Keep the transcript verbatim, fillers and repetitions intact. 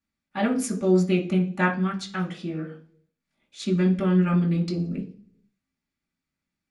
I don't suppose they think that much out here, she went on ruminatingly.